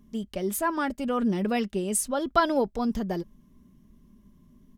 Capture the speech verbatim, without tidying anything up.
ಈ ಕೆಲ್ಸ ಮಾಡ್ತಿರೋರ್ ನಡವಳಿಕೆ ಸ್ವಲ್ಪನೂ ಒಪ್ಪೋಂಥದ್ದಲ್ಲ.